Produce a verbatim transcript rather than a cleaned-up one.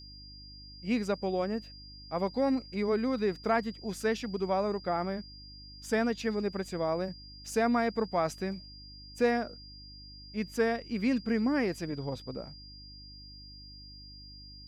їх заполонять, Авакум і його люди втратять усе, що будували руками, все, над чим вони працювали, все має пропасти. Це, і, це, і він приймає це від Господа.